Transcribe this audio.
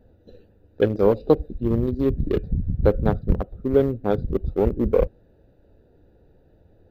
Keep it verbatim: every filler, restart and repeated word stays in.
Wenn Sauerstoff ionisiert wird, bleibt nach dem Abkühlen meist Ozon über.